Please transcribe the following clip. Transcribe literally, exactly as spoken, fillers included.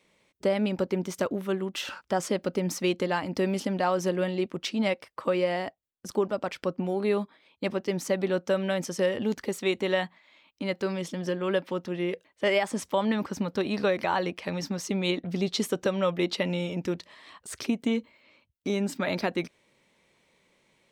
tem in potem tista U V luč, ta se je potem svetila in to je, mislim, dal zelo en lep učinek, ko je zgodba pač pod morju, je potem vse bilo temno in so se lutke svetile in je to, mislim, zelo lepo tudi. Zdaj, jaz se spomnim, ko smo to igro igrali, ker mi smo vsi bili čisto temno oblečeni in tudi skriti in smo enkrat igrali.